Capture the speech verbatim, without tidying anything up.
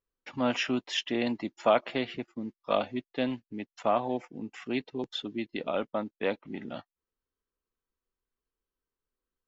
Denkmalschutz stehen die Pfarrkirche von Trahütten mit Pfarrhof und Friedhof sowie die Alban-Berg-Villa.